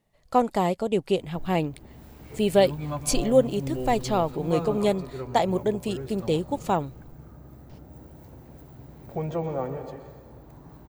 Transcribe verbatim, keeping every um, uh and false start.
con cái có điều kiện học hành. Vì vậy, chị luôn ý thức vai trò của người công nhân tại một đơn vị kinh tế quốc phòng.